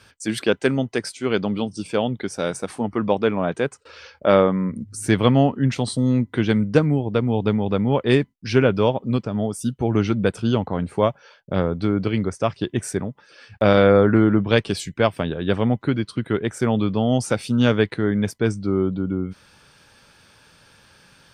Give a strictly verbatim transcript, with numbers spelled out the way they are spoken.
C'est juste qu'il y a tellement de textures et d'ambiances différentes que ça ça fout un peu le bordel dans la tête. Hem, c'est vraiment une chanson que j'aime d'amour, d'amour, d'amour, d'amour et je l'adore, notamment aussi pour le jeu de batterie, encore une fois, heu, de de Ringo Starr qui est excellent. Heu, le le break est super, enfin il y a il y a vraiment que des trucs, heu, excellents dedans. Ça finit avec, heu, une espèce de de de